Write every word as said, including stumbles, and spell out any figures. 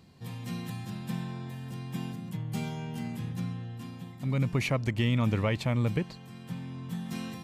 I'm going to push up the gain on the right channel a bit.